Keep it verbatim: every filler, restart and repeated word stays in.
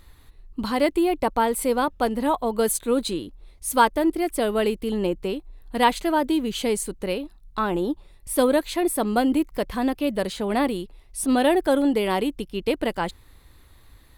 भारतीय टपाल सेवा पंधरा ऑगस्ट रोजी स्वातंत्र्य चळवळीतील नेते, राष्ट्रवादी विषयसूत्रे आणि संरक्षण संबंधित कथानके दर्शवणारी स्मरण करून देणारी तिकिटे प्रकाशित